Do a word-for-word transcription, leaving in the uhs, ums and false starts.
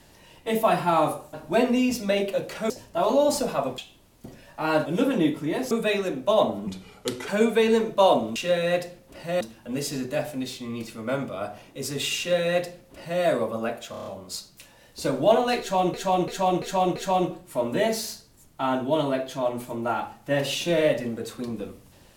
If I have, when these make a co, that will also have a, and another nucleus, covalent bond. A covalent bond, shared pair, and this is a definition you need to remember, is a shared pair of electrons. So one electron, electron, electron, electron, electron from this, and one electron from that. They're shared in between them.